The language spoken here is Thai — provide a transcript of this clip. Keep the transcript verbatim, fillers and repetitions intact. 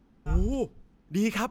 โอ้ดีครับ